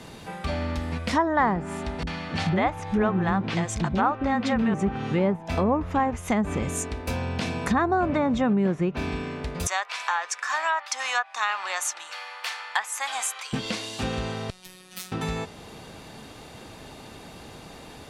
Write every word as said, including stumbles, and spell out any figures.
Colors. This program is about to enjoy music with all five senses. Come on, enjoy music that adds color to your time with me. Asenesty.